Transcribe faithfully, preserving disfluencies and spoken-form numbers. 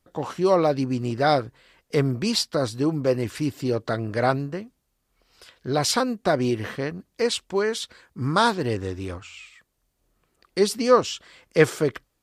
acogió a la divinidad en vistas de un beneficio tan grande? La Santa Virgen es, pues, Madre de Dios. Es Dios efectivamente